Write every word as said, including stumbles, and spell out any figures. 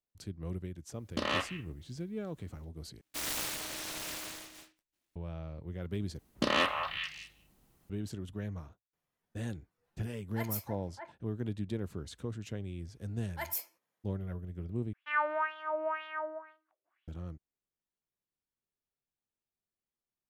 It motivated something to see the movie. She said, yeah, okay, fine, we'll go see it. So, uh, we got a babysitter. The babysitter was Grandma. Then, today, Grandma what? calls, what? and we were going to do dinner first, kosher Chinese, and then what? Lauren and I were going to go to the movie. But, um,